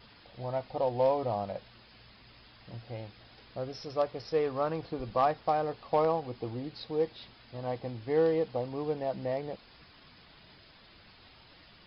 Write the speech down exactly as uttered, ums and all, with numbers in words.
when I put a load on it. Okay. Now this is, like I say, running through the bifilar coil with the reed switch, and I can vary it by moving that magnet